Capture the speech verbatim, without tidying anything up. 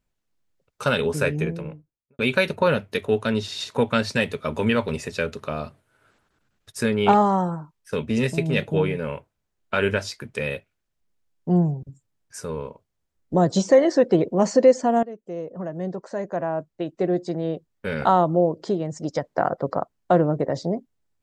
かなりう抑えてると思ん。う。意外とこういうのって交換にし、交換しないとか、ゴミ箱に捨てちゃうとか、普通に、ああ、そう、ビジネス的にはうん、こういううん、のあるらしくて、うん。そまあ実際ね、そうやって忘れ去られて、ほら、めんどくさいからって言ってるうちに、う、うん。ああ、もう期限過ぎちゃったとか、あるわけだしね。